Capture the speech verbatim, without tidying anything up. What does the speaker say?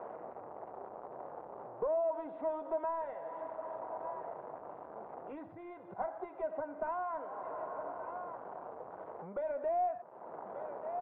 दो विश्व युद्ध में इसी धरती के संतान मेरे देश